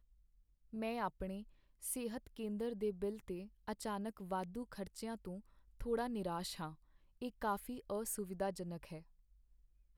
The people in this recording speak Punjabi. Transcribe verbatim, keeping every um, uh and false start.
ਮੈਂ ਆਪਣੇ ਸਿਹਤ ਕੇਂਦਰ ਦੇ ਬਿੱਲ 'ਤੇ ਅਚਾਨਕ ਵਾਧੂ ਖ਼ਰਚਿਆਂ ਤੋਂ ਥੋੜ੍ਹਾ ਨਿਰਾਸ਼ ਹਾਂ। ਇਹ ਕਾਫ਼ੀ ਅਸੁਵਿਧਾਜਨਕ ਹੈ।